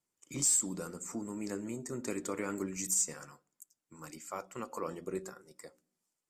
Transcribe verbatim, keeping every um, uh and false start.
Il Sudan fu nominalmente un territorio anglo-egiziano, ma di fatto una colonia britannica.